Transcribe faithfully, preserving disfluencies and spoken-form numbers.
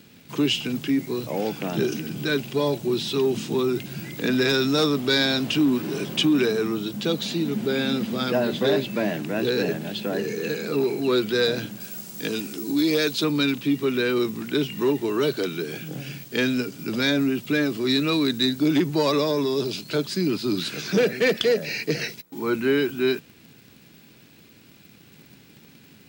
Christian people. All kinds. That, that park was so full. And they had another band, too, too there. It was a Tuxedo Band, if I'm mistaken. Brass band, brass uh, band, that's right. Uh, was there. And we had so many people there, we just broke a record there. Right. And the, the man we was playing for, you know we did good, he bought all of those tuxedo suits. Right. Well, there, there,